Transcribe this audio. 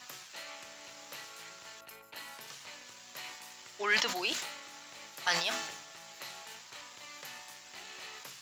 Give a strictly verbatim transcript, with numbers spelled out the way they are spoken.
올드보이? 아니야?